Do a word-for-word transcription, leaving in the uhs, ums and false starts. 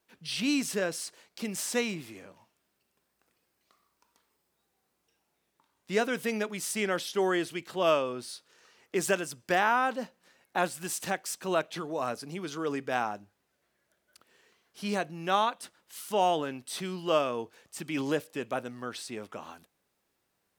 Jesus can save you. The other thing that we see in our story as we close is that as bad as this tax collector was, and he was really bad, he had not fallen too low to be lifted by the mercy of God.